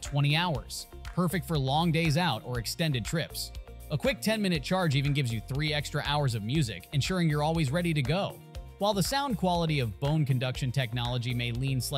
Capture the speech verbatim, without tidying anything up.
twenty hours, perfect for long days out or extended trips. A quick ten minute charge even gives you three extra hours of music, ensuring you're always ready to go. While the sound quality of bone conduction technology may lean slightly